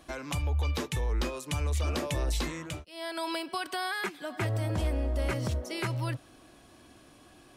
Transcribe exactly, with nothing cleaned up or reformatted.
El mambo con todos los malos a la vacila. Y ya no me importan los pretendientes. Sigo por